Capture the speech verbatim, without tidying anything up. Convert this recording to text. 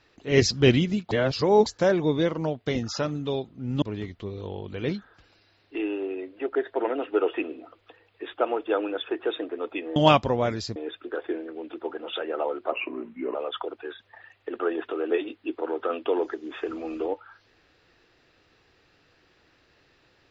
Es verídico. ¿Está el gobierno pensando en un proyecto de ley? Eh, yo creo que es por lo menos verosímil. Estamos ya en unas fechas en que no tiene no aprobar ese explicación de ningún tipo que nos haya dado el paso, viola a las Cortes el proyecto de ley y por lo tanto lo que dice el mundo